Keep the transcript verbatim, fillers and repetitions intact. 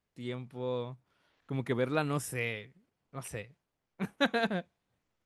tiempo, como que verla, no sé, no sé.